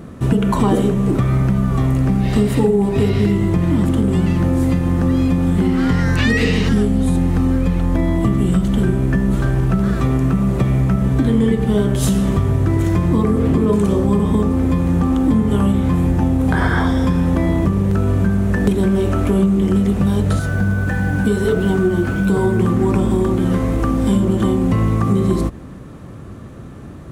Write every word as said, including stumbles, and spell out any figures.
Good quiet before work every afternoon. Look at the views every afternoon. The lily pads or along the waterhole and very. I like drawing the lily pads because every time I go on the waterhole, I all the time